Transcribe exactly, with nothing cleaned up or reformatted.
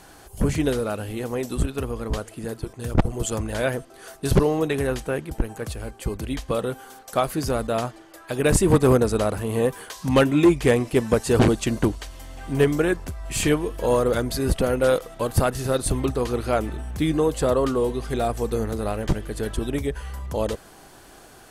खुशी नजर आ रही है। वहीं दूसरी तरफ अगर बात की जाए तो एक नया प्रोमो सामने आया है, जिस प्रोमो में देखा जा सकता है कि प्रियंका चहर चौधरी पर काफी ज्यादा एग्रेसिव होते हुए नजर आ रहे हैं मंडली गैंग के बचे हुए चिंटू। निमृत, शिव और एमसी स्टैंड और साथ ही साथ सुंबुल तोकर खान, तीनों चारों लोग खिलाफ होते हुए नजर आ रहे हैं प्रियंका चहर चौधरी के। और